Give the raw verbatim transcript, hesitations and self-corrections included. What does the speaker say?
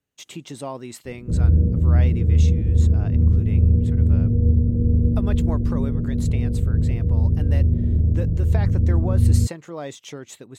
which teaches all these things on a variety of issues, uh, including sort of a a much more pro-immigrant stance, for example, and that the the fact that there was this centralized church that was